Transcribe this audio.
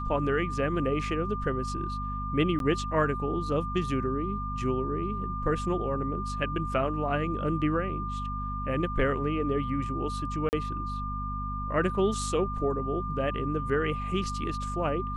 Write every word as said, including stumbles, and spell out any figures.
Upon their examination of the premises, many rich articles of bijouterie, jewelry, and personal ornaments had been found lying underanged, and apparently in their usual situations. Articles so portable that in the very hastiest flight